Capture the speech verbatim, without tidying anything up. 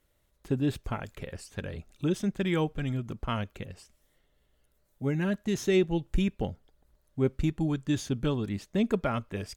to this podcast today. Listen to the opening of the podcast. We're not disabled people. We're people with disabilities. Think about this.